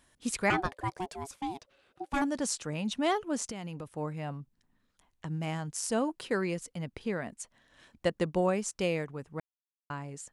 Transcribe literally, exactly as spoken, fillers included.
He scrambled quickly to his feet and found that a strange man was standing before him, a man so curious in appearance that the boy stared with red eyes.